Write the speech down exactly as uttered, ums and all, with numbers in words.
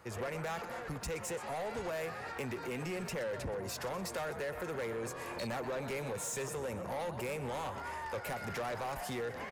His running back, who takes it all the way into Indian territory. Strong start there for the Raiders, and that run game was sizzling all game long. They'll cap the drive off here